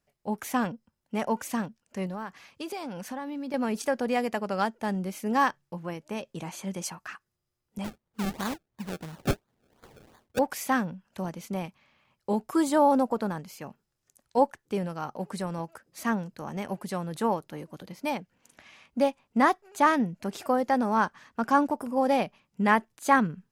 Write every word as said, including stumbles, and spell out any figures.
奥さん、ね、奥さんというのは以前空耳でも一度取り上げたことがあったんですが、覚えていらっしゃるでしょうかね。皆さん覚えてます？奥さんとはですね、屋上のことなんですよ。奥っていうのが屋上の奥、さんとはね屋上の上ということですね。で、なっちゃんと聞こえたのは、まあ、韓国語でなっちゃん